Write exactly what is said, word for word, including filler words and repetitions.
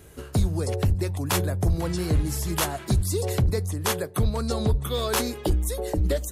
Iwe dekulila como ne nisira iti ndetelila como no mukoli iti